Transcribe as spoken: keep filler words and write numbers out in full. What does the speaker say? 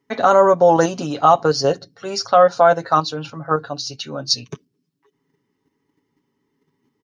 Right Honourable Lady opposite, please clarify the concerns from her constituency.